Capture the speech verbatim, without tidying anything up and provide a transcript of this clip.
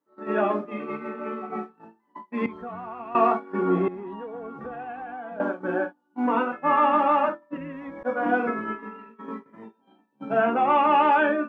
se alguém ficasse minho zeme, man hat die Quellen, denn als